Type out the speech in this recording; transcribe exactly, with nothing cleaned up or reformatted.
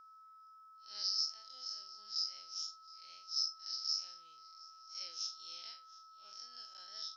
Les estàtues d'alguns déus grecs, especialment Zeus i Hera, porten datades